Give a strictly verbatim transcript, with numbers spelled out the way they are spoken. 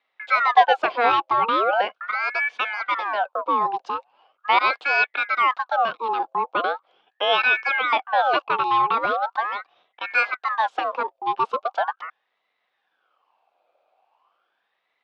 ജനതക സഹായത്തോടെയുള്ള cloning സമീപനങ്ങൾ ഉപയോഗിച്ച് പരാജയപ്പെടുന്നതാക്കുന്ന ഇനം ഉൾപ്പെടെ ഏഴെണ്ണമുള്ള വെള്ളക്കടലയുടെ വൈവിധ്യങ്ങൾ ഇദ്ദേഹത്തിന്റെ സംഘം വികസിപ്പിച്ചെടുത്തു.